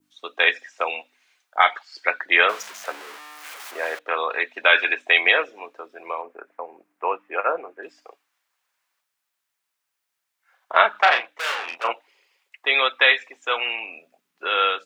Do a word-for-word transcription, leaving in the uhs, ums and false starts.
os hotéis que são aptos para crianças também. E aí, pela que idade eles têm mesmo? Teus irmãos são doze anos, é isso? Ah, tá, então, então tem hotéis que são uh,